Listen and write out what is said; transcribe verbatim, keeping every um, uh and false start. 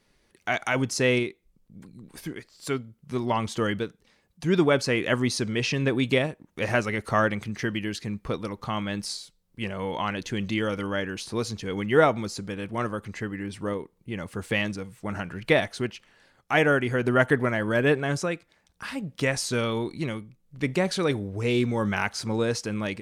I, I would say, through, so the long story, but through the website, every submission that we get, it has like a card and contributors can put little comments, you know, on it to endear other writers to listen to it. When your album was submitted, one of our contributors wrote, you know, for fans of one hundred gecs, which I'd already heard the record when I read it. And I was like, I guess so. You know, the gecs are like way more maximalist and like